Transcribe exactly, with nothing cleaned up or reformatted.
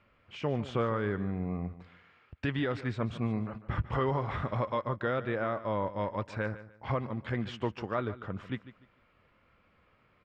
Så øhm, det vi også ligesom sådan prøver at, at, at gøre, det er at, at, at tage hånd omkring strukturelle konflikter.